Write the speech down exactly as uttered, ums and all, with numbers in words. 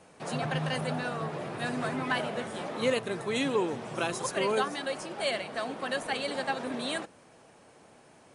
Tinha pra trazer meu, meu irmão e meu marido aqui. E ele é tranquilo pra essas Super, coisas? Ele dorme a noite inteira, então quando eu saí ele já tava dormindo.